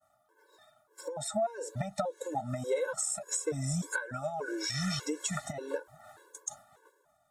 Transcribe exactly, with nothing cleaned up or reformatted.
Françoise Bettencourt-Meyers saisit alors le juge des tutelles.